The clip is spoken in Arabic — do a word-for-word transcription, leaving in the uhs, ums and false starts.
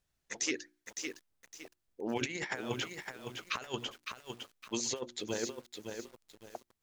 كتير كتير كتير وليه حلاوته حلاوته حلاوته بالظبط بالظبط فاهم